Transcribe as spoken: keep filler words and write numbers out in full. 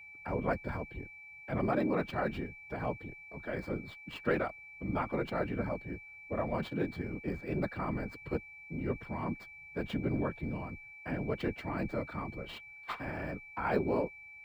I would like to help you. And I'm not even going to charge you to help you, okay? So straight up, I'm not going to charge you to help you. What I want you to do is in the comments, put your prompt that you've been working on and what you're trying to accomplish. And I will